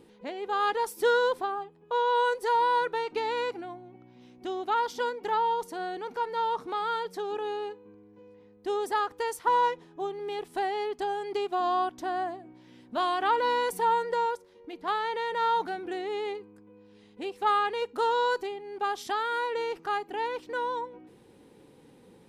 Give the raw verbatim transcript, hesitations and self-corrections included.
Hey, war das Zufall, unsere Begegnung? Du warst schon draußen und komm noch mal zurück. Du sagtest Hi und mir fehlten die Worte. War alles anders mit einem Augenblick. Ich war nicht gut in Wahrscheinlichkeit Rechnung.